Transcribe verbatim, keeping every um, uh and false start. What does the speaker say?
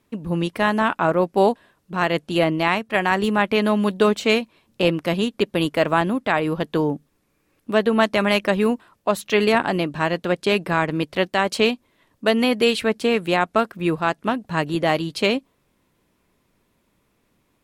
ભૂમિકાના આરોપો ભારતીય ન્યાય પ્રણાલી માટેનો મુદ્દો છે એમ કહી ટિપ્પણી કરવાનું ટાળ્યું હતું. વધુમાં તેમણે કહ્યું, ઓસ્ટ્રેલિયા અને ભારત વચ્ચે ગાઢ મિત્રતા છે. બંને દેશ વચ્ચે વ્યાપક વ્યૂહાત્મક ભાગીદારી છે.